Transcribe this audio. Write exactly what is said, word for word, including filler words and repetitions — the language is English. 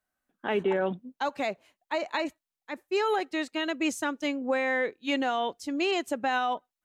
I do. Okay. I, I, I feel like there's going to be something where, you know, to me, it's about